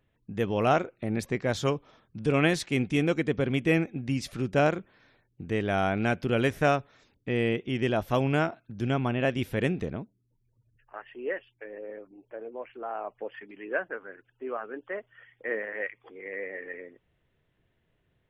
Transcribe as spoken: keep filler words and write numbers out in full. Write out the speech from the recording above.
de volar, en este caso drones que entiendo que te permiten disfrutar de la naturaleza eh, y de la fauna de una manera diferente, ¿no? Así es, eh, tenemos la posibilidad, efectivamente, eh, que